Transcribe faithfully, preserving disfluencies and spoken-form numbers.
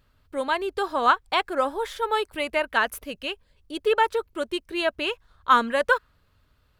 প্রমাণিত হওয়া এক রহস্যময় ক্রেতার কাছ থেকে ইতিবাচক প্রতিক্রিয়া পেয়ে আমরা তো